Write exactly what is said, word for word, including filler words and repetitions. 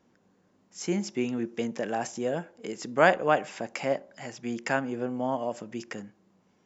since being repainted last year its bright white facade has become even more of a beacon